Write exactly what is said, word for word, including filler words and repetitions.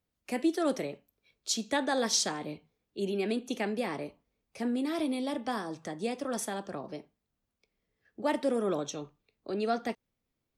Capitolo tre. Città da lasciare, i lineamenti cambiare, camminare nell'erba alta dietro la sala prove. Guardo l'orologio. Ogni volta